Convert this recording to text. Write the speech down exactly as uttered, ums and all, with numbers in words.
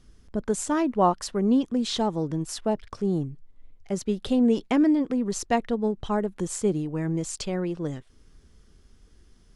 But the sidewalks were neatly shoveled and swept clean, as became the eminently respectable part of the city where Miss Terry lived.